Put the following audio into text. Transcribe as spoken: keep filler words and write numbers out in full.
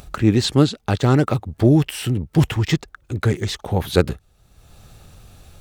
کرٛیٖلس منٛز اچانک اکھ بھوٗت سُند بُتھ وٕچھتھ گٔیہ أسۍ خوفزدٕ۔